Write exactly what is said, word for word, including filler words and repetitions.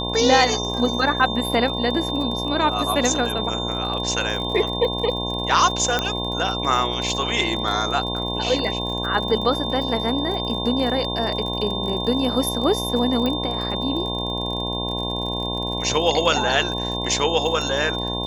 لا مسمار عبد السلام، لا ده اسمه مسمار عبد السلام لو سمحت. عبد السلام يا عبد السلام، لا ما مش طبيعي، ما لا اقول لك عبد الباسط ده اللي غنى الدنيا رايقه الدنيا هس هس وانا وانت يا حبيبي. مش هو هو اللي قال مش هو هو اللي قال